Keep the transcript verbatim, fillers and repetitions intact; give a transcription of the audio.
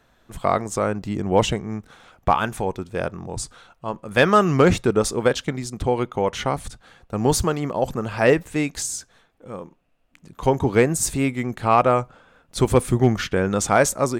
Fragen sein, die in Washington beantwortet werden muss. Ähm, wenn man möchte, dass Ovechkin diesen Torrekord schafft, dann muss man ihm auch einen halbwegs äh, konkurrenzfähigen Kader zur Verfügung stellen. Das heißt also,